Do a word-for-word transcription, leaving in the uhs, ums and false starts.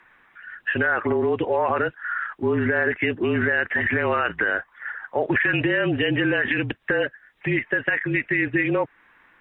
Şuna kılıyordu. O ahırı özleri kip, özleri tekle vardı. O uşandayım, janjallashib bitta, tiyishta, sakkiz yuzta yuzda